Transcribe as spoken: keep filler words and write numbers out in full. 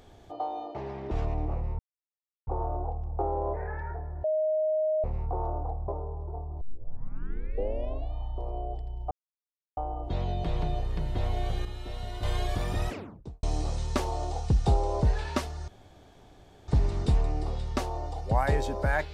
Why is it back?